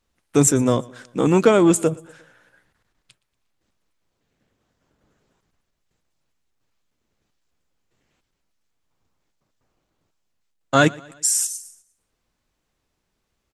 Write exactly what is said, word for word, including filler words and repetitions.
Entonces no, no, nunca me gustó. Ay, s-